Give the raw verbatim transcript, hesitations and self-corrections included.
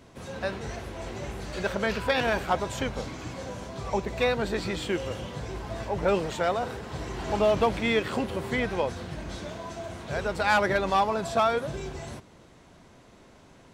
En in de gemeente Verre gaat dat super. Ook de kermis is hier super. Ook heel gezellig, omdat het ook hier goed gevierd wordt. Dat is eigenlijk helemaal wel in het zuiden.